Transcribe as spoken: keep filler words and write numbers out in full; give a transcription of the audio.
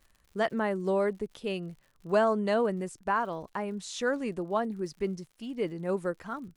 Let my lord the king well know in this battle I am surely the one who has been defeated and overcome.